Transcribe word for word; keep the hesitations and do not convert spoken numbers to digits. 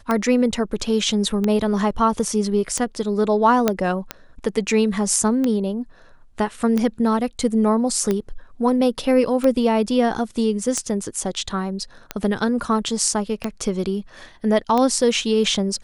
Our dream interpretations were made on the hypotheses we accepted a little while ago, that the dream has some meaning, that from the hypnotic to the normal sleep, one may carry over the idea of the existence at such times of an unconscious psychic activity, and that all associations